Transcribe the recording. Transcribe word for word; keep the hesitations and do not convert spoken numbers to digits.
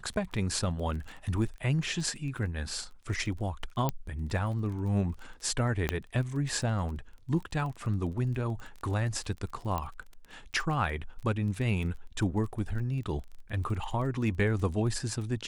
expecting someone, and with anxious eagerness, for she walked up and down the room, started at every sound, looked out from the window, glanced at the clock, tried, but in vain, to work with her needle, and could hardly bear the voices of the